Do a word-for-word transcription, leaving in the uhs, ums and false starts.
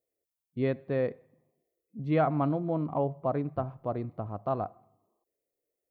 yete jia manumun au parintah-parintah hatala.